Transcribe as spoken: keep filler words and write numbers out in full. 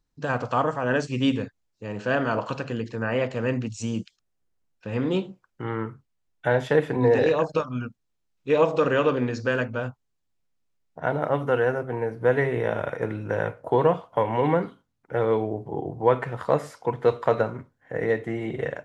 ده هتتعرف على ناس جديدة، يعني فاهم، علاقاتك الاجتماعية كمان بتزيد. فاهمني؟ امم انا شايف ان انت ايه افضل ايه افضل رياضة بالنسبة لك بقى؟ انا افضل رياضه بالنسبه لي هي الكوره عموما، آه، وبوجه خاص كره القدم. هي دي